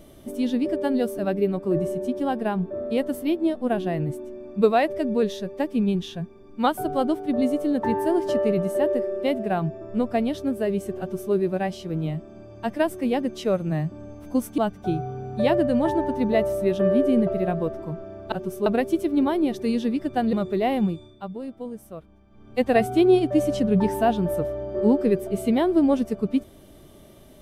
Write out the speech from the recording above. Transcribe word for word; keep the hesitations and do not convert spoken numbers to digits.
Ежевика Танлёс Эвагрин около десяти килограмм, и это средняя урожайность. Бывает как больше, так и меньше. Масса плодов приблизительно три целых четыре десятых — пять грамм, но, конечно, зависит от условий выращивания. Окраска ягод черная. Вкус сладкий. Ягоды можно потреблять в свежем виде и на переработку. От условий. Обратите внимание, что ежевика Танлёс опыляемый, обоеполый сорт. Это растение и тысячи других саженцев, луковиц и семян вы можете купить